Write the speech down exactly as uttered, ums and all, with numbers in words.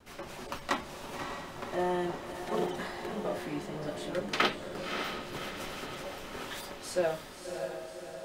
Um, oh, I've got a few things actually. So.